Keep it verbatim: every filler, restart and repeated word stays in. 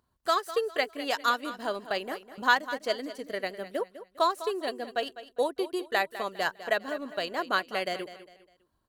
Casting ప్రక్రియ ఆవిర్భావం పైన భారత చలనచిత్ర రంగంలో కాస్టింగ్ రంగంపై ఓటీటీ ప్లాట్ఫాంల ప్రభావం పైన మాట్లాడారు.